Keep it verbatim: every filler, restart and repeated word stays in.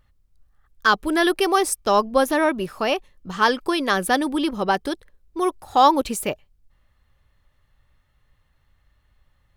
আপোনালোকে মই ষ্টক বজাৰৰ বিষয়ে ভালকৈ নাজানো বুলি ভবাটোত মোৰ খং উঠিছে।